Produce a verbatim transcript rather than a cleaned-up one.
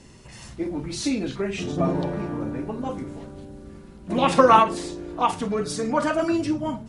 It will be seen as gracious by all people, and they will love you for it. Blot her out afterwards in whatever means you want.